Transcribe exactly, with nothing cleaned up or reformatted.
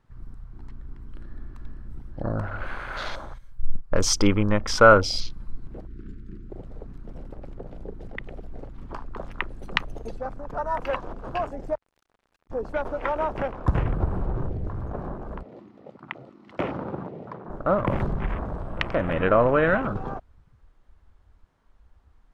Uh, as Stevie Nicks says. Ich werfe eine Granate! Vorsicht! Ich werfe eine Granate! Oh. I made it all the way around.